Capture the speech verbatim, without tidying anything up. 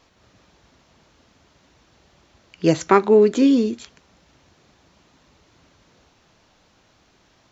я смогу удивить